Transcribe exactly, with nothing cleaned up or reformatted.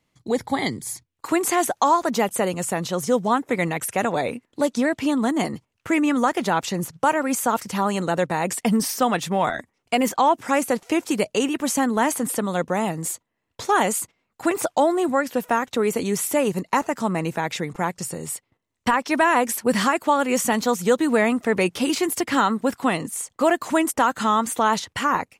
with Quince. Quince has all the jet-setting essentials you'll want for your next getaway, like European linen, premium luggage options, buttery soft Italian leather bags, and so much more. And is all priced at fifty to eighty percent less than similar brands. Plus, Quince only works with factories that use safe and ethical manufacturing practices. Pack your bags with high-quality essentials you'll be wearing for vacations to come with Quince. Go to quince.com slash pack